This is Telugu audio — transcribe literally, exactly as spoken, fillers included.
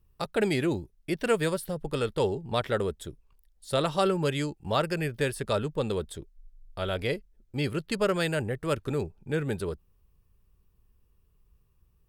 అక్కడ మీరు ఇతర వ్యవస్థాపకులతో మాట్లాడవచ్చు, సలహాలు మరియు మార్గనిర్దేశకాలు పొందవచ్చు, అలాగే మీ వృత్తిపరమైన నెట్వర్క్ను నిర్మించవచ్చు.